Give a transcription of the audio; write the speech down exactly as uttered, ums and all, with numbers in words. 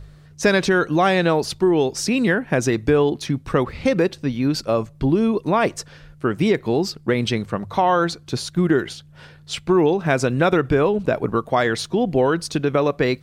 Senator Lionel Spruill Senior has a bill to prohibit the use of blue lights for vehicles ranging from cars to scooters. Spruill has another bill that would require school boards to develop a